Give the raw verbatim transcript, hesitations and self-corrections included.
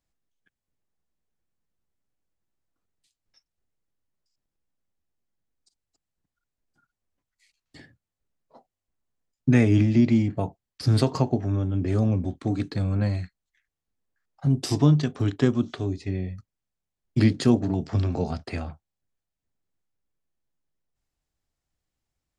네, 일일이 막 분석하고 보면은 내용을 못 보기 때문에 한 두 번째 볼 때부터 이제 일적으로 보는 것 같아요.